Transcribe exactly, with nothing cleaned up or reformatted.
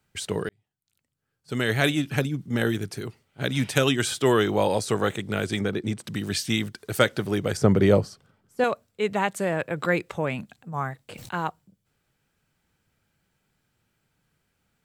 story. So, Mary, how do you how do you marry the two? How do you tell your story while also recognizing that it needs to be received effectively by somebody else? So it, that's a, a great point, Mark. Uh,